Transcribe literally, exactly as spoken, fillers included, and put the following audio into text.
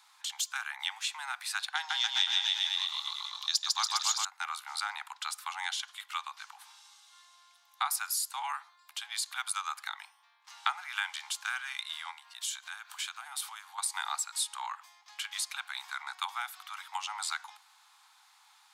cztery. Nie musimy napisać ani, ani, ani, ani, ani. Jest to bardzo przydatne rozwiązanie podczas tworzenia szybkich prototypów. Asset Store, czyli sklep z dodatkami. Unreal Engine cztery i Unity trzy D posiadają swoje własne Asset Store, czyli sklepy internetowe, w których możemy zakupić